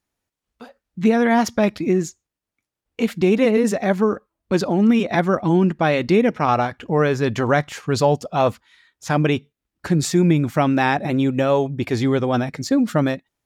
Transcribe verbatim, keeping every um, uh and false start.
But the other aspect is, if data is ever was only ever owned by a data product or as a direct result of somebody consuming from that, and you know because you were the one that consumed from it,